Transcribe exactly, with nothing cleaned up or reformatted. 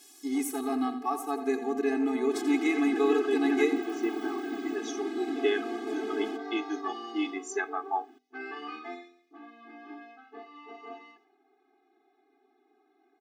ಈ ಸಲ ನಾನು ಪಾಸ್ ಆಗದೆ ಹೋದ್ರೆ ಅನ್ನೋ ಯೋಚನೆಗೆ ಮೈ ಬರುತ್ತೆ ನನಗೆ.